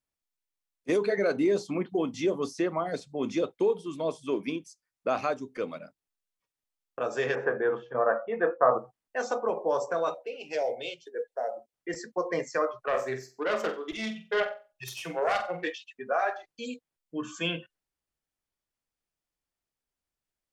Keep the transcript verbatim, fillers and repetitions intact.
Eu que agradeço. Muito bom dia a você, Márcio. Bom dia a todos os nossos ouvintes da Rádio Câmara. Prazer receber o senhor aqui, deputado. Essa proposta, ela tem realmente, deputado, esse potencial de trazer segurança jurídica, de estimular a competitividade e, por fim,